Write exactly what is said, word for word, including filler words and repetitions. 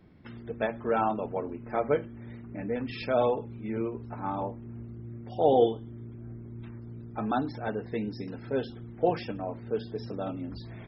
the background of what we covered, and then show you how Paul, amongst other things, in the first portion of First Thessalonians,